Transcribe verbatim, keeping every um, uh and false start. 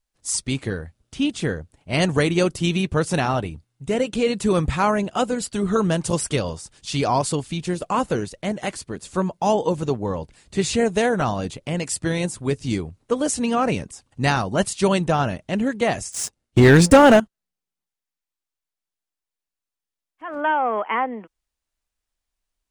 speaker, teacher, and radio T V personality. Dedicated to empowering others through her mental skills, she also features authors and experts from all over the world to share their knowledge and experience with you, the listening audience. Now, let's join Donna and her guests. Here's Donna. Hello, and